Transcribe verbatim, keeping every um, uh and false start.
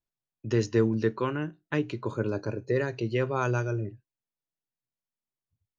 Desde Ulldecona hay que coger la carretera que lleva a La Galera.